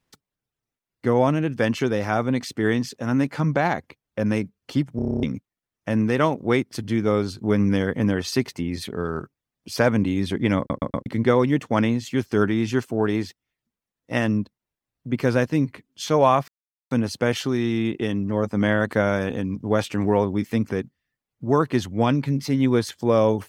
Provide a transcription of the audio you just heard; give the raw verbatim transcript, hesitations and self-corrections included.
go on an adventure, they have an experience, and then they come back and they keep working. And they don't wait to do those when they're in their sixties or seventies, or, you know, you can go in your twenties, your thirties, your forties. And because I think so often, especially in North America and Western world, we think that work is one continuous flow